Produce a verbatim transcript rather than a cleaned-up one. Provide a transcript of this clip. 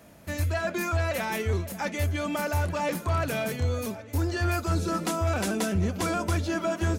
Baby, where are you? I give you my life, I follow you. Unje me consogo, abani, puyo kwechi, baby,